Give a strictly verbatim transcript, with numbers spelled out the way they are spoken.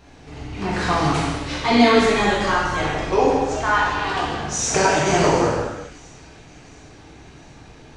My coma. And there was another cop there. Who? Scott Hanover. Scott Hanover.